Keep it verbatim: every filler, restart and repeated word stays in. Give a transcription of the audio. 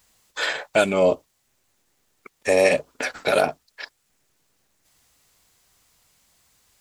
あの、えーだから、